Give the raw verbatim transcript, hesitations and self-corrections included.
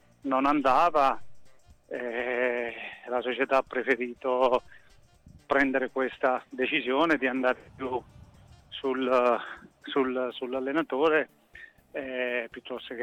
non andava, eh, la società ha preferito prendere questa decisione di andare più sul, sul, sull'allenatore eh, piuttosto che